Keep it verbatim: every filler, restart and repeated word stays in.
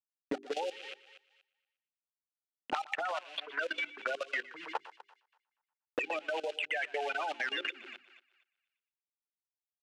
Top talent wants to know you develop your people. They want to know what you got going on. They're listening.